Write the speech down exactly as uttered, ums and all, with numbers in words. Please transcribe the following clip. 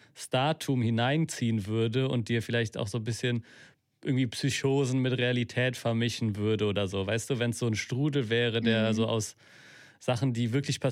Startum hineinziehen würde und dir vielleicht auch so ein bisschen irgendwie Psychosen mit Realität vermischen würde oder so. Weißt du, wenn es so ein Strudel wäre, der mhm. so aus Sachen, die wirklich passieren,